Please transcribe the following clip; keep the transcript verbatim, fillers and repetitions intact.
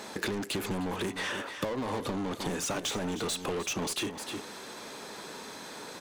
klientky v ňom mohli plnohodnotne začleniť do spoločnosti.